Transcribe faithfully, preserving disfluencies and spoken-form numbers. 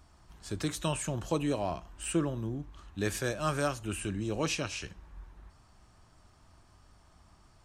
Cette extension produira, selon nous, l'effet inverse de celui recherché.